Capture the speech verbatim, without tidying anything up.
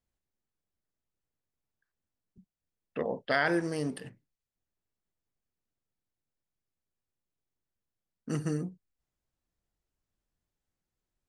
Totalmente. Ujú.